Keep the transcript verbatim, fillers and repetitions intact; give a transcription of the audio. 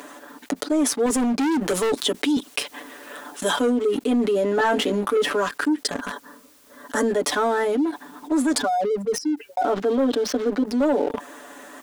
The place was indeed the Vulture Peak, the holy Indian mountain Gridhrakota, and the time was the time of the Sutra of the Lotus of the Good Law.